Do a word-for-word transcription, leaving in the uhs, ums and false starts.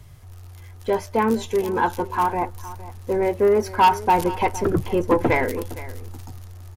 Just downstream of the Pareps, the river is crossed by the Ketzin Cable Ferry.